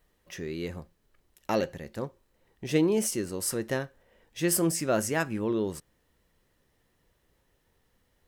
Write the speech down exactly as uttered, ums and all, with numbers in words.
čo je jeho, ale preto, že nie ste zo sveta, že som si vás ja vyvolil.